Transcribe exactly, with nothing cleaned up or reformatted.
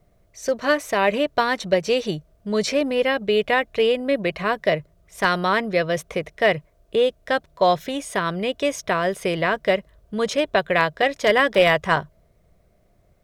सुबह साढ़े पाँच बजे ही, मुझे मेरा बेटा ट्रेन में बिठाकर, सामान व्यवस्थित कर, एक कप कॉफ़ी सामने के स्टाल से लाकर, मुझे पकड़ाकर चला गया था।